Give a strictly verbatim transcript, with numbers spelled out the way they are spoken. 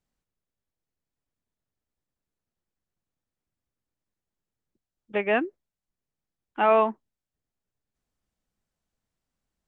بجد. اه.